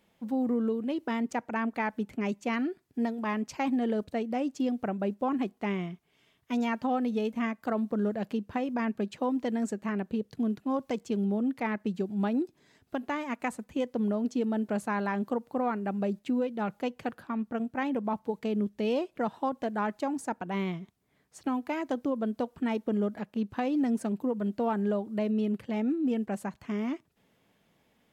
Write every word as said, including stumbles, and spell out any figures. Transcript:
Vurulu នេះបានចាប់ផ្ដើមកាលពីថ្ងៃច័ន្ទនិងបានឆេះនៅលើផ្ទៃដីជាងeight thousandហិកតាអាជ្ញាធរនិយាយថាក្រុមពន្លត់អគ្គិភ័យបានប្រឈមទៅនឹងស្ថានភាពធ្ងន់ធ្ងរតិចជាងមុនកាលពីយប់មិញប៉ុន្តែអាកាសធាតុទំនងជាមិនប្រសើរឡើងគ្រប់គ្រាន់ដើម្បីជួយដល់កិច្ចខិតខំប្រឹងប្រែងរបស់ពួកគេនោះទេរហូតទៅដល់ចុងសប្តាហ៍ស្នងការទទួលបន្ទុកផ្នែកពន្លត់អគ្គិភ័យនិងសង្គ្រោះបន្ទាន់លោក Damien Clem មានប្រសាសន៍ថា